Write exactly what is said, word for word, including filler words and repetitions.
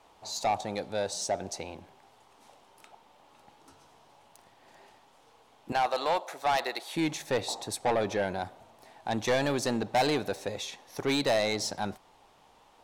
starting at verse seventeen. Now the Lord provided a huge fish to swallow Jonah, and Jonah was in the belly of the fish three days and